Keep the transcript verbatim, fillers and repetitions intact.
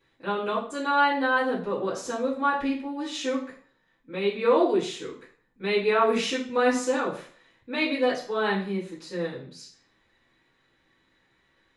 And I'm not denying neither, but what some of my people was shook, maybe all was shook, maybe I was shook myself, maybe that's why I'm here for terms.